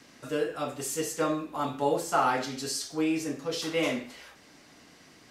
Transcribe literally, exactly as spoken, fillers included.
The, of the system on both sides. You just squeeze and push it in.